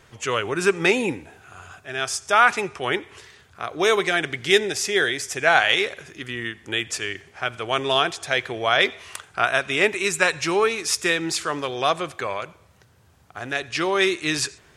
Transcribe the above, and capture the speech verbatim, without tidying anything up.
Joy. What does it mean? Uh, and our starting point, uh, where we're going to begin the series today, if you need to have the one line to take away uh, at the end, is that joy stems from the love of God, and that joy is